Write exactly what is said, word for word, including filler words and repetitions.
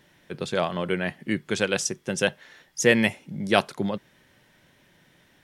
Ja tosiaan Odyssey ykköselle sitten se, sen jatkumo.